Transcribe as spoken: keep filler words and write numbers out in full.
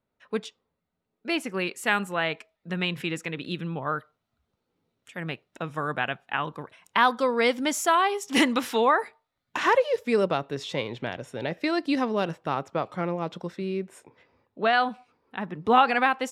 which basically sounds like the main feed is going to be even more, trying to make a verb out of algor- algorithmicized than before. How do you feel about this change, Madison? I feel like you have a lot of thoughts about chronological feeds. Well, I've been blogging about this